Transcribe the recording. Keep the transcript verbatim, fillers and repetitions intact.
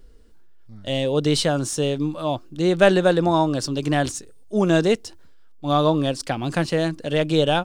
Eh, och det känns, eh, ja, det är väldigt, väldigt många gånger som det gnälls onödigt. Många gånger ska man kanske reagera